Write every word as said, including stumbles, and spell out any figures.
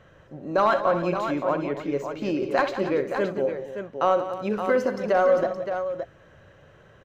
Not on YouTube, on your P S P. It's actually very simple. Um, you first have to download that.